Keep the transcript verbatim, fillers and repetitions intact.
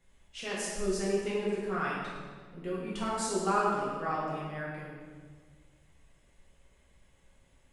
"Shan't suppose anything of the kind. And don't you talk so loudly," growled the American.